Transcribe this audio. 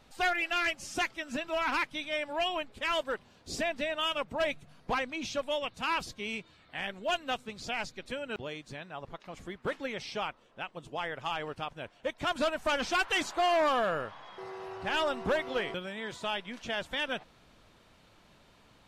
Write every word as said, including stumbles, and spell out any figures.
thirty-nine seconds into our hockey game, Rowan Calvert sent in on a break by Misha Volotovsky, and one nothing Saskatoon. Blades in, now the puck comes free. Brigley a shot. That one's wired high over top of net. It comes out in front, a shot, they score! Talon Brigley to the near side, Uchas Fannin.